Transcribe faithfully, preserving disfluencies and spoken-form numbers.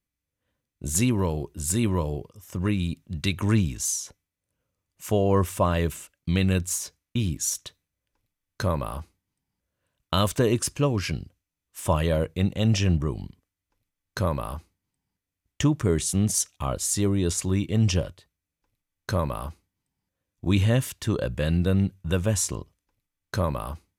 zero zero three degrees, four five minutes east, comma. After explosion, fire in engine room, comma. Two persons are seriously injured, comma. We have to abandon the vessel, comma.